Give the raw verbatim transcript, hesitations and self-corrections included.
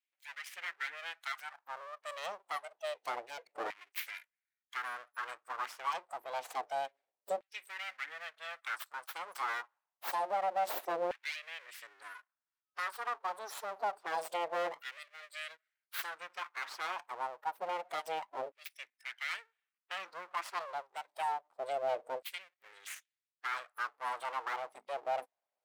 প্রবাসীরা বাইরে কাজের অনুমতি নিয়ে তাদেরকে টার্গেট করা হচ্ছে, কারণ অনেক প্রবাসীরাই কপিলের সাথে চুক্তি করে বাইরে গিয়ে কাজ করছেন, যা সৌদি আরবের শ্রমিক আইনে নিষিদ্ধ। তাছাড়া প্রচুর সংখ্যক হাউস ড্রাইভার আমির মঞ্জিল সৌদিতে আসা এবং কপিলের কাজে অনুপস্থিত থাকায় এই দুই পাশের লোকদেরকে খুঁজে বের করছেন পুলিশ। তাই আপনারা যারা বাইরে থেকে বের